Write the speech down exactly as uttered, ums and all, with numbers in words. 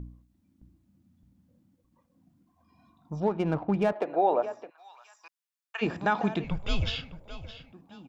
Вове, нахуя ты голос? Их, нахуй ты тупишь?